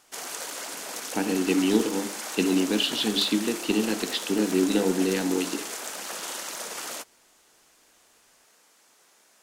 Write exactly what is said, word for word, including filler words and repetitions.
Para el demiurgo, el universo sensible tiene la textura de una oblea muelle.